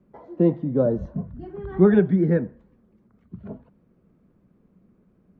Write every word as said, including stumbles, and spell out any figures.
Thank you guys. We're gonna beat him.